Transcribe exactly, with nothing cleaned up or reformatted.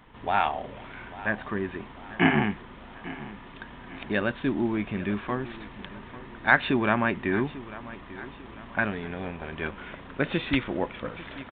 Wow. That's crazy. Yeah, let's see what we can do first. Actually, what I might do, I don't even know what I'm going to do. Let's just see if it works first.